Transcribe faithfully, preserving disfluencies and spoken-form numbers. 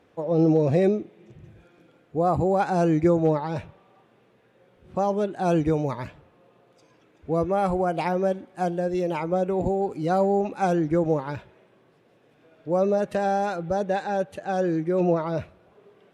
مهم وهو الجمعة، فضل الجمعة، وما هو العمل الذي نعمله يوم الجمعة، ومتى بدأت الجمعة.